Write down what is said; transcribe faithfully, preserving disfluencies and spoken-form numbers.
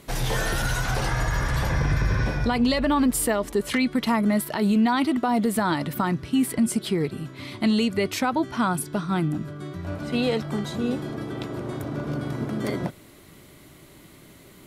Like Lebanon itself, the three protagonists are united by a desire to find peace and security and leave their troubled past behind them.